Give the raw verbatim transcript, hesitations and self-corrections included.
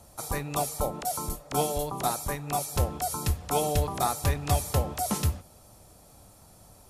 no po, gózate no po, gózate no po.